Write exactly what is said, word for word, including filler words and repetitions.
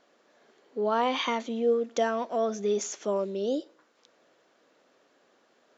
Why have you done all this for me?